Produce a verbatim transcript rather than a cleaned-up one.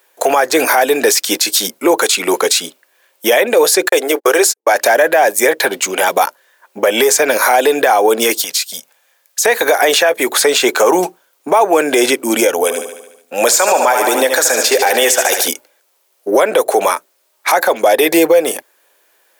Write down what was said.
kuma jin halin da suke ciki lokaci-lokaci, yayin da wasu kan yi biris ba tare da ziyartar juna ba, balle sanin halin da wani yake ciki. Sai kaga an shafe kusan shekaru babu wanda ya ji ɗuriyar wani, musamman ma idan ya kasance a nesa ake, wanda kuma hakan ba daidai ba ne.